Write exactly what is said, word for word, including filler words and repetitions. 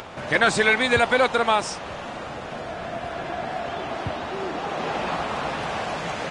Que no se le olvide la pelota más.